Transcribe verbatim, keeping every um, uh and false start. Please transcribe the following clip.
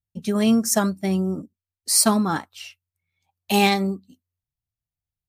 doing something so much and